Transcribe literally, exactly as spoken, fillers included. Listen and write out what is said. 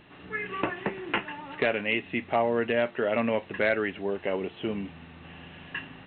It's got an A C power adapter. I don't know if the batteries work. I would assume